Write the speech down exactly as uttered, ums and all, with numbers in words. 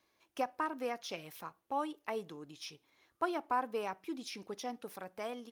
che apparve a Cefa, poi ai dodici, poi apparve a più di cinquecento fratelli